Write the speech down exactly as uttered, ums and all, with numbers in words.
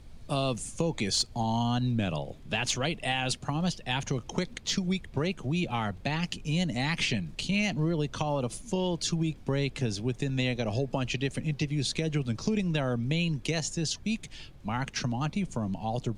of Focus on Metal. That's right, as promised, after a quick two-week break, we are back in action. Can't really call it a full two-week break because within there, I got a whole bunch of different interviews scheduled, including our main guest this week, Mark Tremonti from Alter